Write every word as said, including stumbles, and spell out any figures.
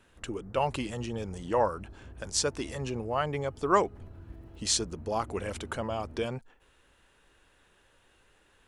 to a donkey engine in the yard and set the engine winding up the rope. He said the block would have to come out then,